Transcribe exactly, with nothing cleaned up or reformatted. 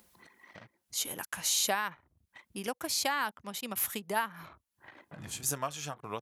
שאלה קשה. היא לא קשה כמו שהיא מפחידה. אני חושב שזה משהו שאנחנו לא